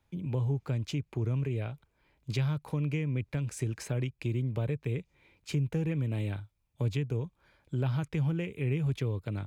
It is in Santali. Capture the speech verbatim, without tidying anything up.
ᱤᱧ ᱵᱟᱹᱦᱩ ᱠᱟᱧᱪᱤᱯᱩᱨᱚᱢ ᱨᱮᱭᱟᱜ ᱡᱟᱦᱟᱸ ᱠᱷᱚᱱᱜᱮ ᱢᱤᱫᱴᱟᱝ ᱥᱤᱞᱠ ᱥᱟᱹᱲᱤ ᱠᱤᱨᱤᱧ ᱵᱟᱨᱮᱛᱮ ᱪᱤᱱᱛᱟᱹ ᱨᱮ ᱢᱮᱱᱟᱭᱟ ᱚᱡᱮ ᱫᱚ ᱞᱟᱦᱟ ᱛᱮᱦᱚᱸᱞᱮ ᱮᱲᱮ ᱦᱚᱪᱚ ᱟᱠᱟᱱᱟ ᱾